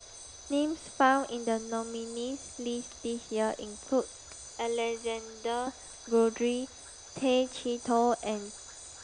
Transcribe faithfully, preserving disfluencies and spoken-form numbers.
Names found in the nominees' list this year include Alexander Guthrie, Tay Chee Toh and